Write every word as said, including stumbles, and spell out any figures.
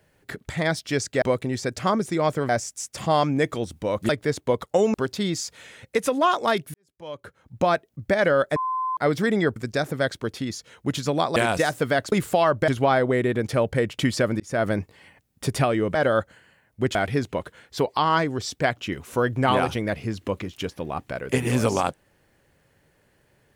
past Just Get book, and you said Tom is the author of Tom Nichols' book. Like this book, Only Expertise. It's a lot like this book, but better. And I was reading your The Death of Expertise, which is a lot like yes. The Death of Expertise, far better, which is why I waited until page two seventy-seven to tell you a better, which about his book. So I respect you for acknowledging yeah. that his book is just a lot better than It yours. Is a lot